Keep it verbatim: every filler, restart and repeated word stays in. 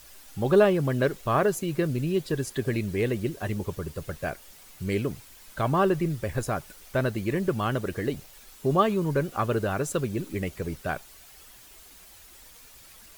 முகலாய மன்னர் பாரசீக மினியேச்சரிஸ்டுகளின் வேலையில் அறிமுகப்படுத்தப்பட்டார், மேலும் கமாலெடின் பெஹ்சாத் தனது இரண்டு மாணவர்களை ஹுமாயூனுடன் அவரது அரசவையில் இணைக்க வைத்தார்.